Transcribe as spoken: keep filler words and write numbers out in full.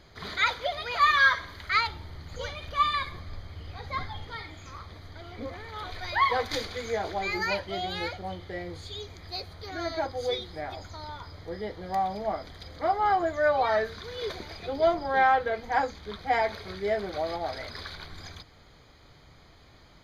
I couldn't figure out why we weren't getting this one thing. It's been a couple weeks now. We're getting the wrong one. I finally realized the one we're out of has the tag for the other one on it.